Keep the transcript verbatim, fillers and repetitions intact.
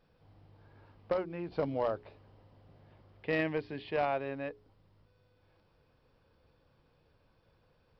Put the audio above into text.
Boat needs some work. Canvas is shot in it.